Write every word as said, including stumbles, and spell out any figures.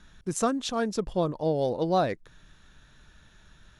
The sun shines upon all alike.